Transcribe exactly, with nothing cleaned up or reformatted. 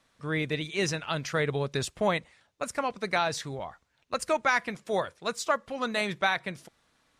agree that he isn't untradeable at this point. Let's come up with the guys who are. Let's go back and forth. Let's start pulling names back and forth.